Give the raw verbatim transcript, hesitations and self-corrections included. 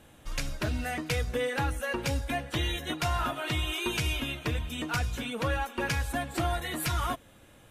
के बेरा से तू के चीज बावली दिल की अच्छी होया करे से छोरी सा